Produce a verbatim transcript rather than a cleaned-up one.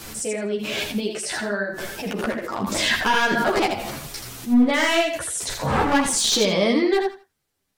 necessarily makes her hypocritical. Um, okay. Next question.